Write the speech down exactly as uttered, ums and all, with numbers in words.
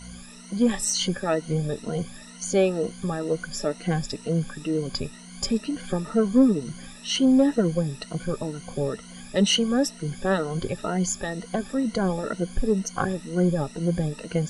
"Yes," she cried vehemently, seeing my look of sarcastic incredulity. "Taken from her room! She never went of her own accord, and she must be found if I spend every dollar of a pittance I have laid up in the bank against